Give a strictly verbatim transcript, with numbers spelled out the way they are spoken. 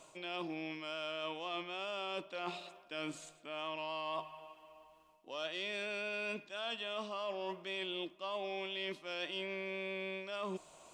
بينهما وما تحت الثرى وإن تجهر بالقول فإنه